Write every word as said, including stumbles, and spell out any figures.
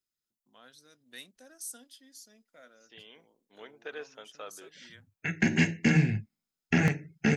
Mas é bem interessante isso, hein, cara? Sim, tipo, muito eu interessante saber.